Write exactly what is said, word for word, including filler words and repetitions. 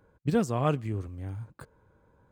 Biraz ağır bir yorum ya.